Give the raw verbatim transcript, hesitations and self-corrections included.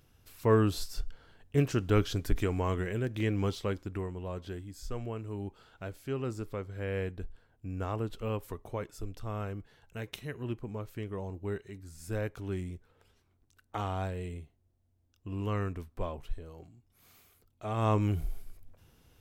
first introduction to Killmonger. And again, much like the Dora Milaje, he's someone who I feel as if I've had knowledge of for quite some time, and I can't really put my finger on where exactly I learned about him. Um,